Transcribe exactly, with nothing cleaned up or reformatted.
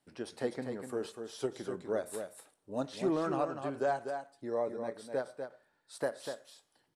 You've just taken your first circular breath. Once you learn how to do that, here are the next steps.